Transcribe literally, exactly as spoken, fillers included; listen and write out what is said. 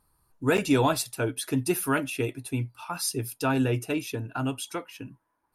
Radioisotopes can differentiate between passive dilatation and obstruction.